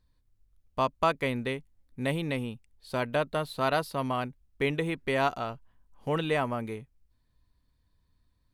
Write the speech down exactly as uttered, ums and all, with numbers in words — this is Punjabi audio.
ਪਾਪਾ ਕਹਿੰਦੇ, ਨਹੀਂ ਨਹੀਂ ਸਾਡਾ ਤਾਂ ਸਾਰਾ ਸਾਮਾਨ ਪਿੰਡ ਹੀ ਪਿਆ ਆ, ਹੁਣ ਲਿਆਵਾਂਗੇ.